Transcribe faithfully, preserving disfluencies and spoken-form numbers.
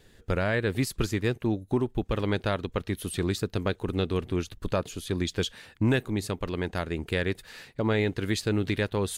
Pereira, vice-presidente do Grupo Parlamentar do Partido Socialista, também coordenador dos deputados socialistas na Comissão Parlamentar de Inquérito. É uma entrevista no Direto ao Assunto.